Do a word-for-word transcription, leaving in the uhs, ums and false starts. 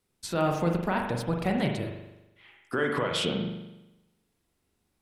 uh, for the practice? What can they do? Great question.